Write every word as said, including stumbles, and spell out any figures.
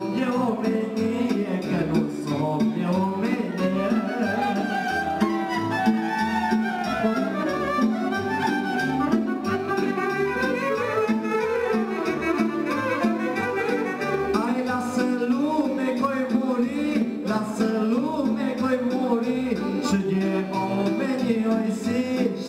Lasă lume că-i muri și de oamenii o-i